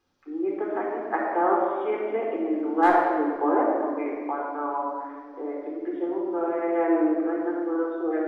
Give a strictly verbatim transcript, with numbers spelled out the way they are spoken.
quinientos años ha estado siempre en el lugar del poder, porque cuando eh, Felipe segundo era el rey más poderoso de